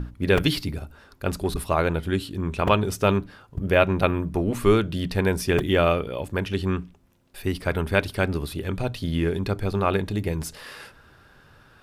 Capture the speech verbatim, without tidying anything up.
wieder wichtiger? Ganz große Frage natürlich in Klammern ist dann, werden dann Berufe, die tendenziell eher auf menschlichen Fähigkeiten und Fertigkeiten, sowas wie Empathie, interpersonale Intelligenz,